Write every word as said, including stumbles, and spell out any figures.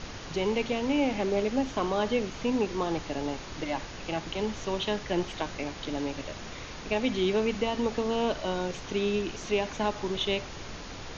Gender කියන්නේ හැම වෙලෙම සමාජය විසින් නිර්මාණය කරන දෙයක්. ඒ කියන්නේ අපි කියන්නේ සෝෂල් කන්ස්ට්‍රක්ට් එකක් කියලා මේකට. ඒ කියන්නේ අපි ජීව විද්‍යාත්මකව ස්ත්‍රී ස්ත්‍රියක් සහ පුරුෂයෙක්